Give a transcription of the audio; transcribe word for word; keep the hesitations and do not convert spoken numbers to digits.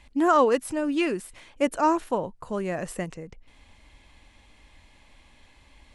No, it's no use. It's awful, Kolya assented.